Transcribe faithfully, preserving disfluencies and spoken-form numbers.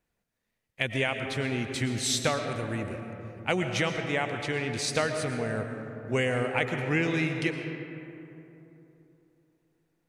at the opportunity to start with a reboot. I would jump at the opportunity to start somewhere where I could really get